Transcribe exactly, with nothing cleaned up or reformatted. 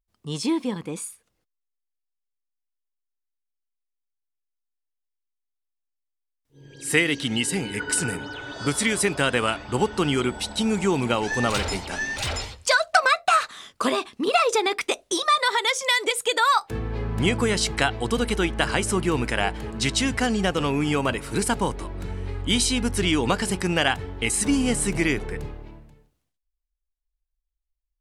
にじゅうびょうです。西暦 にせんエックス 年、物流センターではロボットによるピッキング業務が行われていた。ちょっと待った、これ未来じゃなくて今の話なんですけど。入庫や出荷、お届けといった配送業務から受注管理などの運用までフルサポート。 イーシー 物流おまかせくんなら エスビーエス グループ。